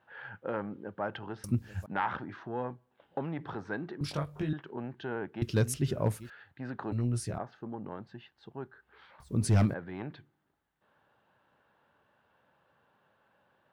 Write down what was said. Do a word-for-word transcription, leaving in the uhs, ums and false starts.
ähm, bei Touristen nach wie vor omnipräsent im Stadtbild und äh, geht letztlich auf diese Gründung des Jahres fünfundneunzig zurück. Und Sie haben erwähnt,